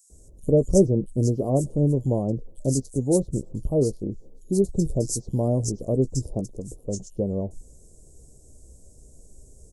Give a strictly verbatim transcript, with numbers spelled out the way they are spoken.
But at present, in his odd frame of mind, and its divorcement from piracy, he was content to smile his utter contempt of the French general.